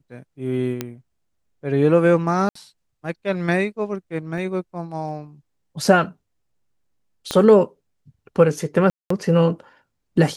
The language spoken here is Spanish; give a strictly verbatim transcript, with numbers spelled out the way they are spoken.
¿cachai? Y, pero yo lo veo más, más que el médico, porque el médico es como, O sea, solo por el sistema de salud, sino la